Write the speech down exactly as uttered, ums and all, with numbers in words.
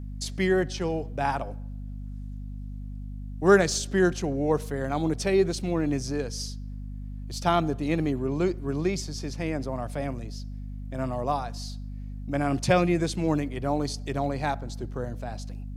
spiritual battle. We're in a spiritual warfare, and I want to tell you this morning is this. It's time that the enemy rele- releases his hands on our families and on our lives. Man, I'm telling you this morning, it only, it only happens through prayer and fasting.